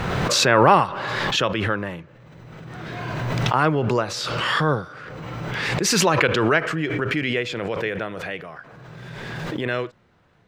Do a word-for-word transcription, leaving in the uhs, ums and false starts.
Sarah shall be her name. I will bless her. This is like a direct re- repudiation of what they had done with Hagar. You know,